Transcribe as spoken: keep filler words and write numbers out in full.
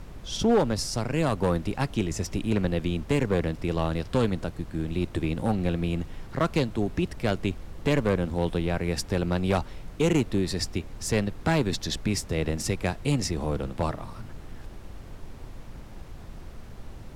Suomessa reagointi äkillisesti ilmeneviin terveydentilaan ja toimintakykyyn liittyviin ongelmiin rakentuu pitkälti terveydenhuoltojärjestelmän ja erityisesti sen päivystyspisteiden sekä ensihoidon varaan.